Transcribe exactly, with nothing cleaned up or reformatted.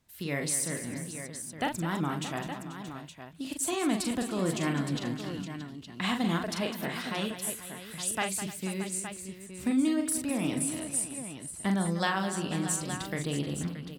Fear is certain. That's my mantra. You could say I'm a typical adrenaline junkie. I have an appetite for heights, for spicy foods, for new experiences, and a lousy instinct for dating.